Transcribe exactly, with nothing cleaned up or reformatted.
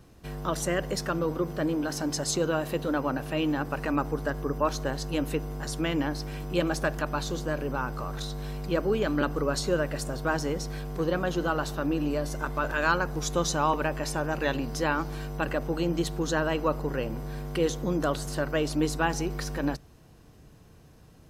El cert és que el meu grup tenim la sensació d'haver fet una bona feina perquè hem aportat propostes i hem fet esmenes i hem estat capaços d'arribar a acords. I avui, amb l'aprovació d'aquestes bases, podrem ajudar les famílies a pagar la costosa obra que s'ha de realitzar perquè puguin disposar d'aigua corrent, que és un dels serveis més bàsics que necessiten.